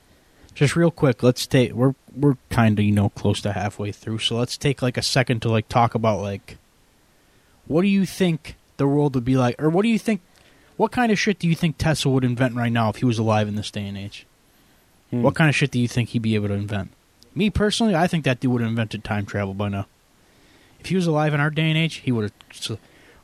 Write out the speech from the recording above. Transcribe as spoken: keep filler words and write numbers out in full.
Just real quick, let's take, we're, we're kind of, you know, close to halfway through, so let's take, like, a second to, like, talk about, like, what do you think the world would be like, or what do you think, what kind of shit do you think Tesla would invent right now if he was alive in this day and age? Hmm. What kind of shit do you think he'd be able to invent? Me, personally, I think that dude would have invented time travel by now. If he was alive in our day and age, he would have